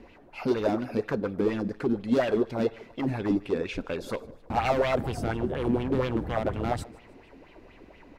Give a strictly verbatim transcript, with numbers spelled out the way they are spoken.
xilligan wixii ka dambeeyay dekadu diyaar u tahay in habeenkii ay shaqeyso. Caawa arkaysan ay leeyihiin ku aragnaa